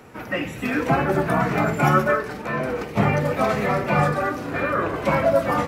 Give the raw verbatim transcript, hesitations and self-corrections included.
Thanks to